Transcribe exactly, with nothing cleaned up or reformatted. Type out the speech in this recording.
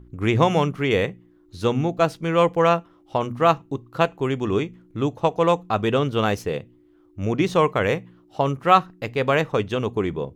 গৃহমন্ত্ৰীয়ে জম্মু-কাশ্মীৰৰ পৰা সন্ত্ৰাস উৎখাত কৰিবলৈ লোকসকলক আবেদন জনাইছে, মোদী চৰকাৰে সন্ত্ৰাস একেবাৰে সহ্য নকৰিব